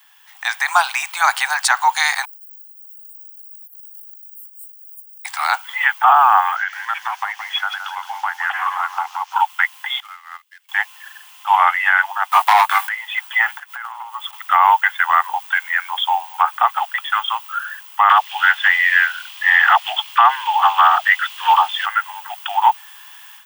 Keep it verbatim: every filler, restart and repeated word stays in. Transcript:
El tema litio aquí en el Chaco que... Sí, está en una etapa inicial, estuve acompañando en una etapa prospectiva, realmente todavía es una etapa bastante incipiente, pero los resultados que se van obteniendo son bastante auspiciosos para poder seguir eh, apostando a la exploración en un futuro.